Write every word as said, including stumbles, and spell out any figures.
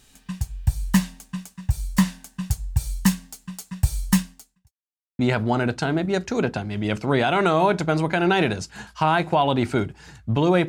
Maybe you have one at a time, maybe you have two at a time, maybe you have three. I don't know, it depends what kind of night it is. High quality food. Blue Apron